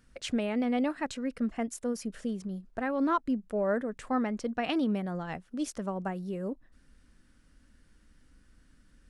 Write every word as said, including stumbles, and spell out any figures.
rich man, and I know how to recompense those who please me, but I will not be bored or tormented by any man alive, least of all by you.